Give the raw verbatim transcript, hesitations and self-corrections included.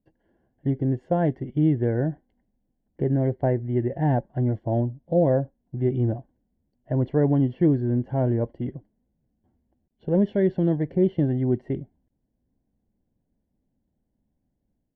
You can decide to either get notified via the app on your phone or via email. And whichever one you choose is entirely up to you. So let me show you some notifications that you would see.